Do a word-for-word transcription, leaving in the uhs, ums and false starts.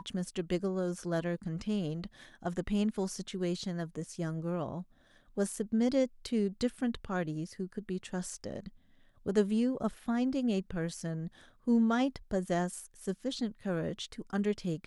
which Mister Bigelow's letter contained of the painful situation of this young girl, was submitted to different parties who could be trusted, with a view of finding a person who might possess sufficient courage to undertake